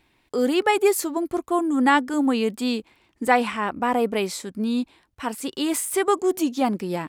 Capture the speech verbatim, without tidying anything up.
ओरैबायदि सुबुंफोरखौ नुना गोमोयो दि जायहा बारायब्राय सुतनि फारसे एसेबो गुदि गियान गैया!